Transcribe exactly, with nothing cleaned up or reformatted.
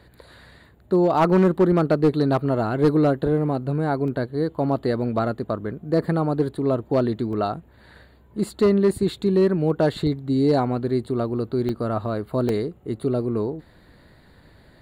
তো আগুনের পরিমাণটা দেখলেন আপনারা, রেগুলেটরের মাধ্যমে আগুনটাকে কমাতে এবং বাড়াতে পারবেন। দেখেন আমাদের চুলার কোয়ালিটিগুলা, স্টেনলেস স্টিলের মোটা শিট দিয়ে আমাদের এই চুলাগুলো তৈরি করা হয়, ফলে এই চুলাগুলো